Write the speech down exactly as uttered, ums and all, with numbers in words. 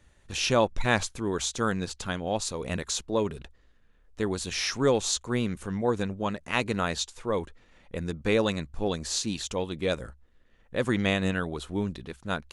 A shell passed through her stern this time also and exploded. There was a shrill scream from more than one agonized throat, and the bailing and pulling ceased altogether. Every man in her was wounded, if not